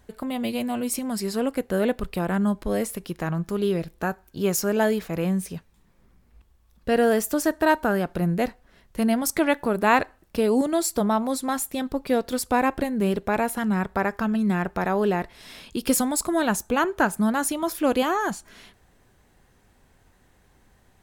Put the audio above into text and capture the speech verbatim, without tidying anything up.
con mi amiga y no lo hicimos, y eso es lo que te duele porque ahora no puedes, te quitaron tu libertad, y eso es la diferencia. Pero de esto se trata, de aprender. Tenemos que recordar que unos tomamos más tiempo que otros para aprender, para sanar, para caminar, para volar, y que somos como las plantas, no nacimos floreadas.